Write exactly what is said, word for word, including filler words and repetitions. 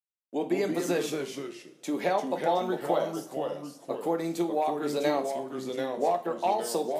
will be in position to help upon request, according to Walker's announcement. Walker also